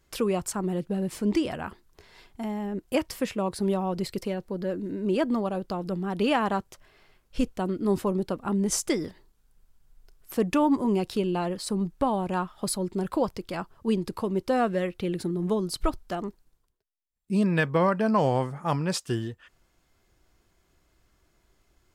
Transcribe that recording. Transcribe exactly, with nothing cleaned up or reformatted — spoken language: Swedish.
tror jag att samhället behöver fundera. Ett förslag som jag har diskuterat både med några av de här, det är att hitta någon form av amnesti för de unga killar som bara har sålt narkotika och inte kommit över till liksom de våldsbrotten. Innebörden av amnesti